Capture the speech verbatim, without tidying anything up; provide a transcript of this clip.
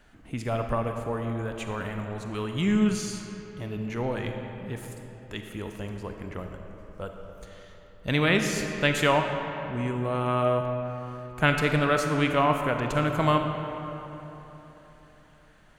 He's got a product for you that your animals will use and enjoy if they feel things like enjoyment. But anyways, thanks y'all. We'll uh, kind of taking the rest of the week off. Got Daytona come up.